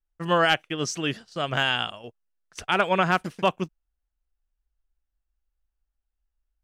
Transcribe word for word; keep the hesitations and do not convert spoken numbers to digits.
miraculously somehow. I don't want to have to fuck with